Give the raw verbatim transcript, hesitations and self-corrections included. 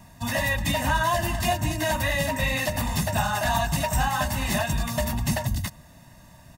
बिहार के दिनवे में तू तारा दिखा दिहलू।